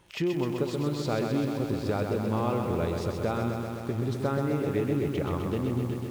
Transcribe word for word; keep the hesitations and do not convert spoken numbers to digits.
چھُ مُلکَس منٛز ساروی کھۄتہٕ زِیٛادٕ مال ڈُلٲے سپدان تہٕ ہندوستانی ریلوے چہِ آمدنی ہُنٛد